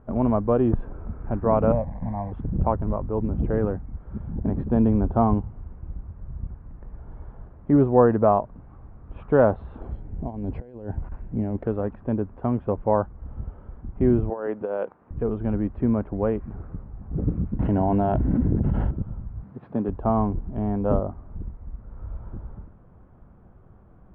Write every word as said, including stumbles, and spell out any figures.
that one of my buddies had brought up when I was talking about building this trailer and extending the tongue. He was worried about stress on the trailer, you know, because I extended the tongue so far. He was worried that it was going to be too much weight, you know, on that extended tongue, and uh